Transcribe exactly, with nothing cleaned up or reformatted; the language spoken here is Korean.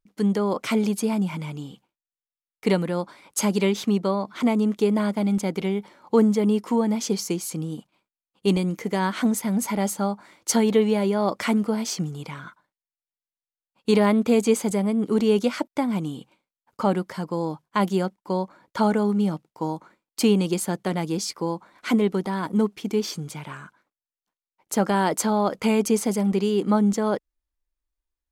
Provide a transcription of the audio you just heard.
분도 갈리지 아니하나니 그러므로 자기를 힘입어 하나님께 나아가는 자들을 온전히 구원하실 수 있으니 이는 그가 항상 살아서 저희를 위하여 간구하심이니라. 이러한 대제사장은 우리에게 합당하니 거룩하고 악이 없고 더러움이 없고 주인에게서 떠나 계시고 하늘보다 높이 되신 자라. 저가 저 대제사장들이 먼저